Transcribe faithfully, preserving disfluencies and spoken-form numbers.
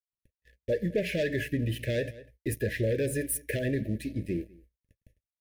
Bei Überschallgeschwindigkeit ist der Schleudersitz keine gute Idee.